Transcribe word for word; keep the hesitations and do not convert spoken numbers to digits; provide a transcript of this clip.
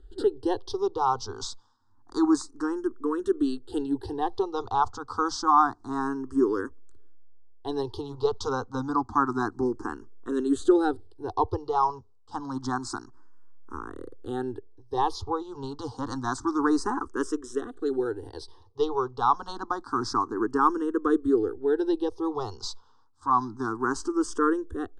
to get to the Dodgers, it was going to going to be, can you connect on them after Kershaw and Buehler? And then can you get to that the middle part of that bullpen? And then you still have the up and down Kenley Jensen. Uh, and that's where you need to hit, and that's where the Rays have. That's exactly where it is. They were dominated by Kershaw. They were dominated by Buehler. Where do they get their wins? From the rest of the starting